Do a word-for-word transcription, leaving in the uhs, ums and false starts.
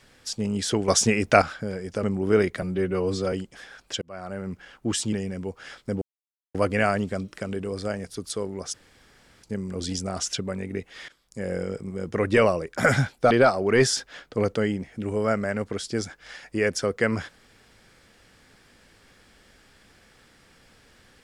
Snění jsou vlastně i ta, i ta mluvili kandidóza, třeba já nevím, ústní nebo, nebo vaginální kandidóza je něco, co vlastně mnozí z nás třeba někdy prodělali. Ta Candida auris, tohleto její druhové jméno, prostě je celkem